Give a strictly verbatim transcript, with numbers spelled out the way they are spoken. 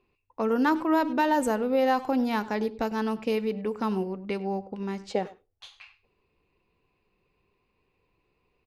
Olunaku lwa bbalaza lubeerako nnyo akalippagano k'ebidduka mu budde bw'okumakya.